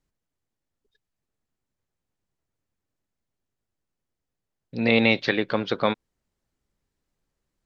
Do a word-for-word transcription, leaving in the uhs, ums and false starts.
नहीं नहीं, चलिए कम से कम।